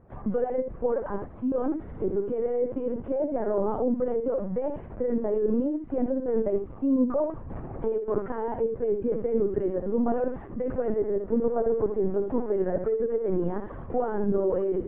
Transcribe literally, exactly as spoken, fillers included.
dólares por acción. Eso quiere decir que se arroja un precio de treinta y un mil ciento setenta y cinco eh, por cada especie de nutria. Es un valor del cuarenta y tres punto cuatro por ciento superior al precio que tenía cuando eh,